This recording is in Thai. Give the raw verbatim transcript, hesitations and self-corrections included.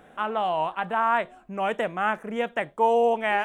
อ่ะหรออ่ะได้น้อยแต่มากเรียบแต่โก้ไง